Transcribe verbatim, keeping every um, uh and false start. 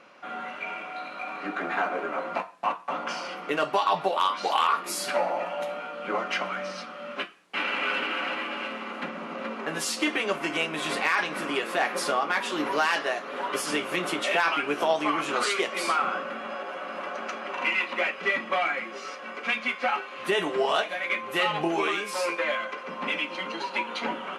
You can have it in a box. In a bo bo box? Tall. Your choice. And the skipping of the game is just adding to the effect, so I'm actually glad that this is a vintage copy with all the original skips. It's got dead boys. Plenty tough. Dead what? Dead boys?